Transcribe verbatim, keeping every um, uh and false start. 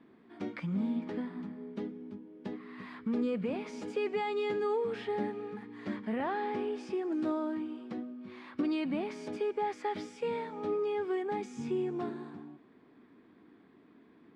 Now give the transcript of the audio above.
Книга, мне без тебя не нужен рай земной, мне без тебя совсем невыносимо.